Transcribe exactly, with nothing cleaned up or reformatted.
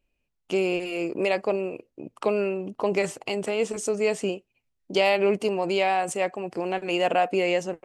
que mira, con, con, con que ensayes estos días y ya el último día sea como que una leída rápida y ya solo